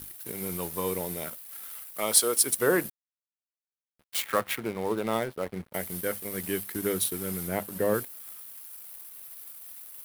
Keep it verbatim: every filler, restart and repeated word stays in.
and then they'll vote on that. Uh, so it's it's very structured and organized. I can I can definitely give kudos to them in that regard.